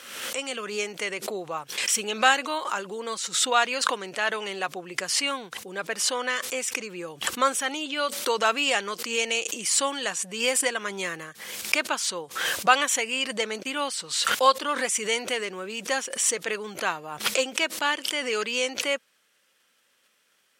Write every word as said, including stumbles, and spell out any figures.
en el oriente de Cuba. Sin embargo, algunos usuarios comentaron en la publicación. Una persona escribió: Manzanillo todavía no tiene y son las diez de la mañana. ¿Qué pasó? ¿Van a seguir de mentirosos? Otro residente de Nuevitas se preguntaba: ¿en qué parte de Oriente